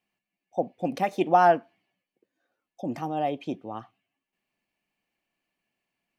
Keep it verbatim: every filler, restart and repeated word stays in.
ผม ผมแค่คิดว่า ผมทำอะไรผิดวะ?